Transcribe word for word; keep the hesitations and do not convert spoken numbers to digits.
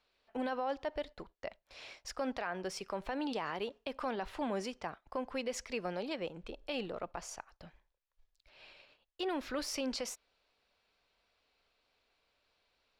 una volta per tutte, scontrandosi con familiari e con la fumosità con cui descrivono gli eventi e il loro passato. In un flusso incessante